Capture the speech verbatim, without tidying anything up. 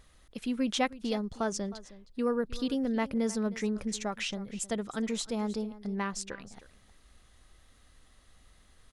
If you reject the unpleasant, you are repeating the mechanism of dream construction instead of understanding and mastering it.